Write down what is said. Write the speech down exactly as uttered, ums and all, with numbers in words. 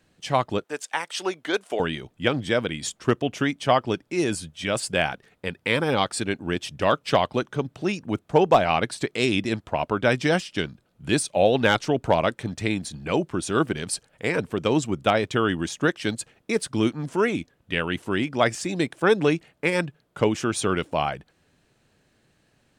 chocolate that's actually good for you. Youngevity's Triple Treat chocolate is just that, an antioxidant-rich dark chocolate complete with probiotics to aid in proper digestion. This all-natural product contains no preservatives, and for those with dietary restrictions, it's gluten-free, dairy-free, glycemic-friendly, and kosher certified.